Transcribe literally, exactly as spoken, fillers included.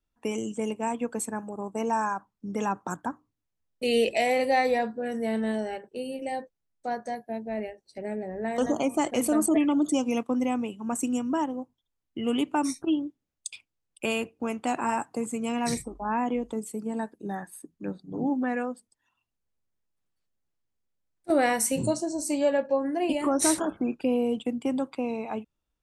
del, del gallo que se enamoró de la, de la pata. Y el gallo aprendió a nadar y la pata cacarear. Chalalalala, Entonces, esa, eso no sería una música que yo le pondría a mi hijo. Más sin embargo, Luli Pampín eh, cuenta, ah, te enseña el abecedario, te enseña la- las, los números Tú ves, así cosas así yo le y pondría. cosas así que yo entiendo que ayudan.